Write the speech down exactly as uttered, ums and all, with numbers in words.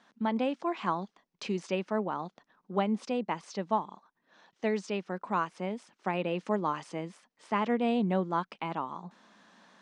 Monday for health, Tuesday for wealth, Wednesday best of all. Thursday for crosses, Friday for losses, Saturday no luck at all.